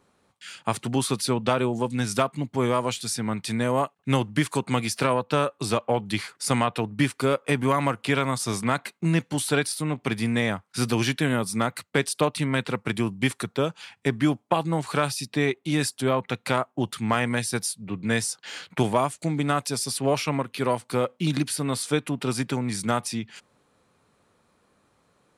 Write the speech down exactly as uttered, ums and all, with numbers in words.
Автобусът се ударил във внезапно появяваща се мантинела на отбивка от магистралата за отдих. Самата отбивка е била маркирана със знак непосредствено преди нея. Задължителният знак петстотин метра преди отбивката е бил паднал в храстите и е стоял така от май месец до днес. Това в комбинация с лоша маркировка и липса на светоотразителни знаци